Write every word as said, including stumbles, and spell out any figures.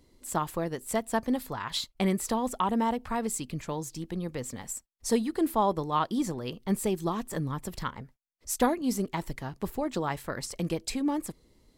software that sets up in a flash and installs automatic privacy controls deep in your business, so you can follow the law easily and save lots and lots of time. Start using Ethoca before July first and get two months of